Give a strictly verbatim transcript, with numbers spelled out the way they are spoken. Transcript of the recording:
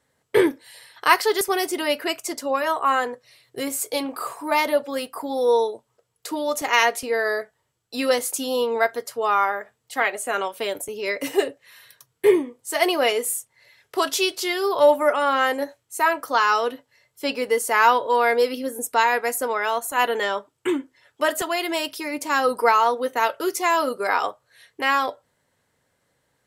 I actually just wanted to do a quick tutorial on this incredibly cool tool to add to your USTing repertoire. Trying to sound all fancy here. So anyways, Pochichu over on SoundCloud figured this out, or maybe he was inspired by somewhere else, I don't know. But it's a way to make your Utau growl without Utau growl. Now,